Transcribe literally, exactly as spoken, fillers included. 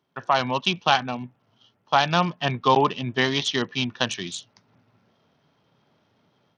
certified multi-platinum, platinum, and gold in various European countries.